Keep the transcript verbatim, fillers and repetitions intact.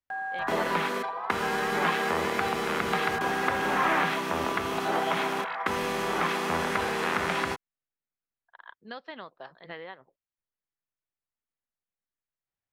No se nota, en realidad no.